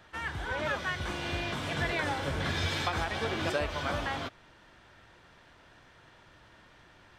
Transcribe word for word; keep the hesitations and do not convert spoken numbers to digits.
Pagi hari gue udah bisa ngomong.